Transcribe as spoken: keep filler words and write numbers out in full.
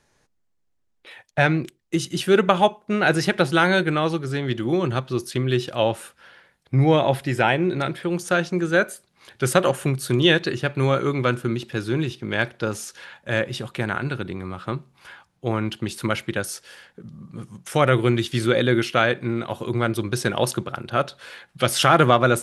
Ähm, ich, ich würde behaupten, also ich habe das lange genauso gesehen wie du und habe so ziemlich auf nur auf Design in Anführungszeichen gesetzt. Das hat auch funktioniert. Ich habe nur irgendwann für mich persönlich gemerkt, dass äh, ich auch gerne andere Dinge mache und mich zum Beispiel das äh, vordergründig visuelle Gestalten auch irgendwann so ein bisschen ausgebrannt hat. Was schade war, weil das